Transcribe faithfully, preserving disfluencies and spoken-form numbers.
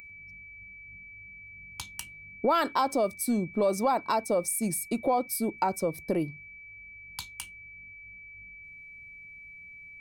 one out of two plus one out of six equal two out of three.